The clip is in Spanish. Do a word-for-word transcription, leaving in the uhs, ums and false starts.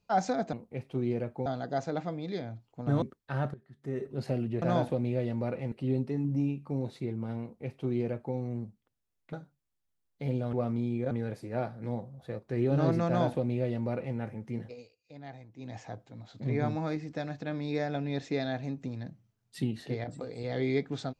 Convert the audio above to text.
casa, hasta estuviera con, en la casa de la familia, con la No, gente. ah, porque usted, o sea, yo estaba su No, amiga allá en bar, en que yo entendí como si el man estuviera con, claro, en la su amiga universidad, no, o sea, usted iban a no, no, visitar a su no. amiga allá en bar en Argentina. eh, en Argentina, exacto. Nosotros Ujú. íbamos a visitar a nuestra amiga de la universidad en Argentina, Sí, que sí, ella, sí, pues, sí. ella vive cruzando